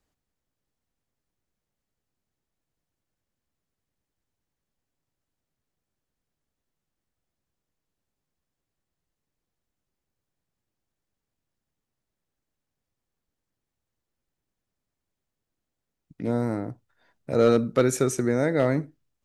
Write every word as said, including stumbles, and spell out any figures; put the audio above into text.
Ah, ela pareceu ser bem legal, hein?